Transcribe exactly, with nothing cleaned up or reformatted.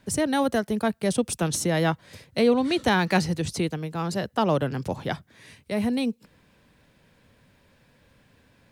siellä neuvoteltiin kaikkea substanssia ja ei ollut mitään käsitystä siitä, mikä on se taloudellinen pohja. Ja eihän niin